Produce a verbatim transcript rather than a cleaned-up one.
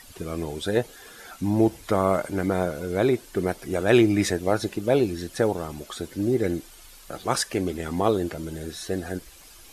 tila nousee. Mutta nämä välittömät ja välilliset, varsinkin välilliset seuraamukset, niiden laskeminen ja mallintaminen, senhän